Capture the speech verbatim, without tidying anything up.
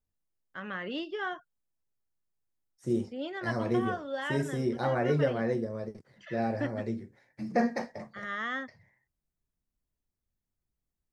Amarilla. Sí, Sí, no es me pongas a amarillo. Sí, dudar, me sí, gusta el amarillo, amarillo. amarillo, amarillo. Claro, es amarillo. Ah,